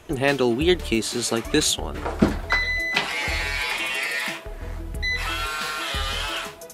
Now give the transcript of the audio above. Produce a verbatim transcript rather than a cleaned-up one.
and handle weird cases like this one.